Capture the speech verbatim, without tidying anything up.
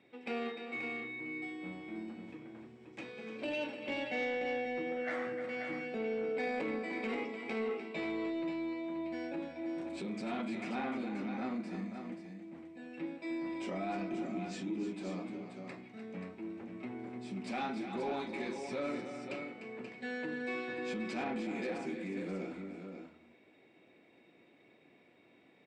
Sometimes you climb in the mountain, try to reach to the top. Sometimes you go and get stuck, sometimes you have to give up.